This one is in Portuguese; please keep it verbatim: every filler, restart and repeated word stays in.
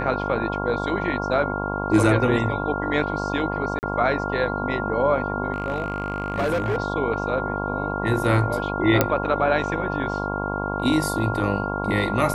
errado de fazer, tipo, é o seu jeito, sabe? Exatamente. Tem um movimento seu que você faz que é melhor, entendeu? Então, faz a pessoa, sabe? Então, exato. Eu acho que e... dá pra trabalhar em cima disso. Isso, então. E aí, nossa,